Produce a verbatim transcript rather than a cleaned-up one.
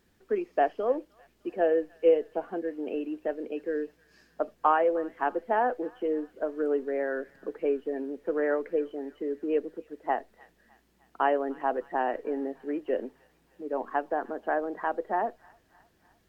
pretty special because it's one hundred eighty-seven acres of island habitat, which is a really rare occasion. It's a rare occasion to be able to protect island habitat in this region. We don't have that much island habitat.